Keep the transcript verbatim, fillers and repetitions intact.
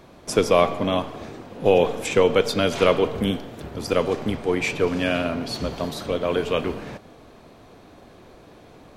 Se zákona o všeobecné zdravotní, zdravotní pojišťovně, my jsme tam shledali řadu